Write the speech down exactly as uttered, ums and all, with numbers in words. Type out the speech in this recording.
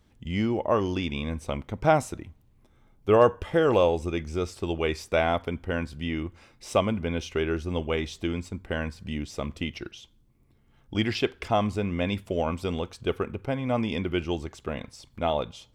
You are leading in some capacity. There are parallels that exist to the way staff and parents view some administrators and the way students and parents view some teachers. Leadership comes in many forms and looks different depending on the individual's experience, knowledge,